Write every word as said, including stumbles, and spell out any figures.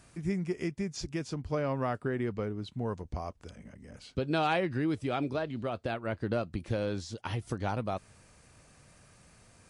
It didn't get, it did get some play on rock radio, but it was more of a pop thing, I guess. But no, I agree with you. I'm glad you brought that record up because I forgot about